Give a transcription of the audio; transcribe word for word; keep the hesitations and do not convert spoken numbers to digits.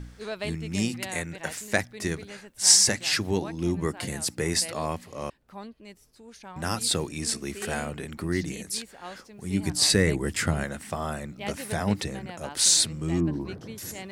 unique and effective sexual lubricants based off of not so easily found ingredients. Well, you could say we're trying to find the fountain of smooth